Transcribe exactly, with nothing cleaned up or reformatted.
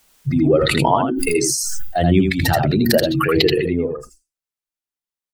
be working on is a new GitHub link that you created in your